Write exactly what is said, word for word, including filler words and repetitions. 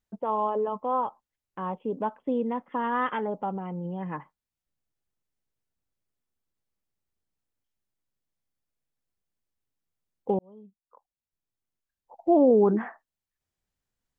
จรแล้วก็อ่าฉีดวัคซีนนะคะอะไรประมาณนี้อะค่ะโอ้ยขู่นะ